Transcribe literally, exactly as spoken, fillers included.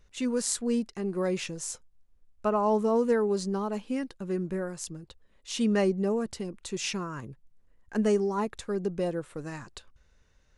She was sweet and gracious, but although there was not a hint of embarrassment, she made no attempt to shine, and they liked her the better for that.